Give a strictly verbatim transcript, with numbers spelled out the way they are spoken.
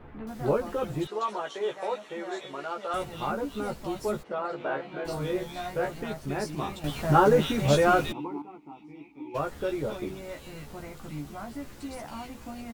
World cup જીતવા માટે hot favourite મનાતા ભારતના સુપરસ્ટાર બેટ્સમેનોએ પ્રેક્ટિસ મેચમાં નાલેશી ભર્યા ધમણકા સાથે શરૂઆત કરી હતી.